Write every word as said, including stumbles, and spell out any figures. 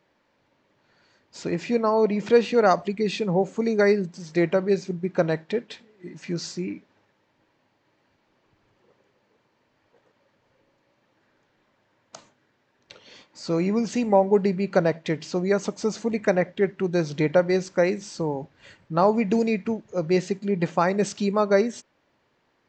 So if you now refresh your application, hopefully guys, this database will be connected. If you see, so you will see MongoDB connected. So we are successfully connected to this database, guys. So now we do need to uh, basically define a schema, guys.